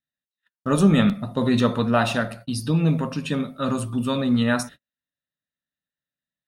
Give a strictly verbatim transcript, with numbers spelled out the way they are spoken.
Rozumiem — odpowiedział Podlasiak i z dumnym poczuciem rozbudzonej niejasnej